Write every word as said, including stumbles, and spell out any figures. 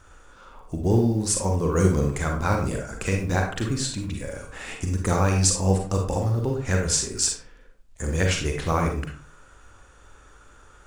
Wolves on the Roman Campagna came back to his studio in the guise of abominable heresies, and Eshley climbed